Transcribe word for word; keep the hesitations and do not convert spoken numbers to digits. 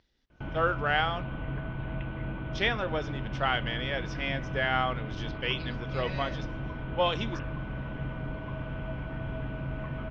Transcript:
Third round, Chandler wasn't even trying, man. He had his hands down. It was just baiting him to throw punches. Well, he was